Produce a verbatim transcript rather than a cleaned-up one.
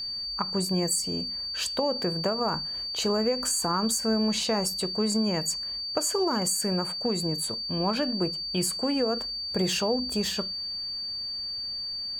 А кузнец ей: «Что ты, вдова? Человек сам своему счастью кузнец. Посылай сына в кузницу, может быть, и скует». Пришел Тишек